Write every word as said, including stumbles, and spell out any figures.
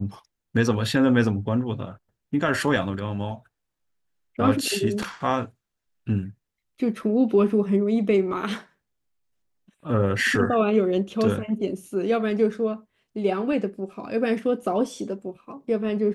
没怎么，现在没怎么关注它，应该是收养的流浪猫。主要然后其是感觉他，嗯，就宠物博主很容易被骂，呃，一天到是，晚有人挑对，三拣四，要不然就说粮喂的不好，要不然说早洗的不好，要不然就